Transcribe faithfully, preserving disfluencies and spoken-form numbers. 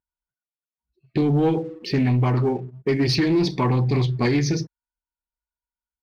Tuvo, sin embargo, ediciones para otros países